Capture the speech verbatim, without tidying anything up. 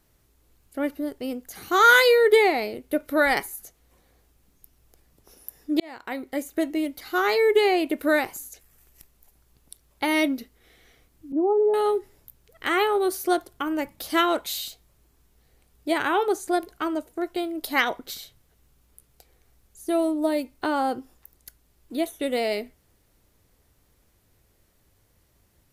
So I spent the entire day depressed. Yeah, I, I spent the entire day depressed. And, you wanna know? I almost slept on the couch. Yeah, I almost slept on the freaking couch. So, like, uh, yesterday,